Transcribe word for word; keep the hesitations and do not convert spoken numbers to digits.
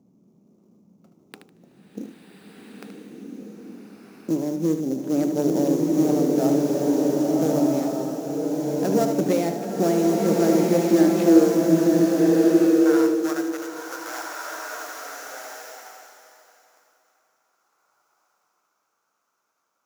And then here's an example of one of the formats. I've left the back playing because I'm just not sure uh, what I'm